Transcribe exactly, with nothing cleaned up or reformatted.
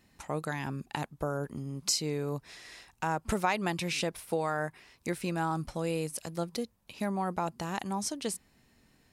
program at Burton to uh, provide mentorship for your female employees. I'd love to hear more about that, and also just